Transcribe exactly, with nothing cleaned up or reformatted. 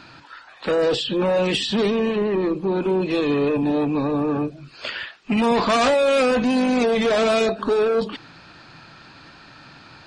तस्मै श्री गुरुजे नमः। महादीया को